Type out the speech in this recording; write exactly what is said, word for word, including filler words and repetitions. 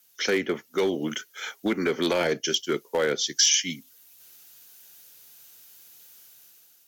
plate of gold wouldn't have lied just to acquire six sheep.